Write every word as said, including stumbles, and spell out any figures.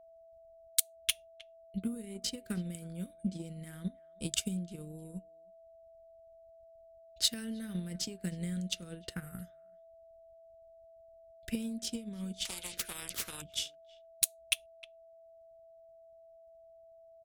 Dwe tye ka menyo dye nam i cwiny dye wor. Cal nam ma tye ka nen col tar. Piny tye ma ocidde cwalcwac.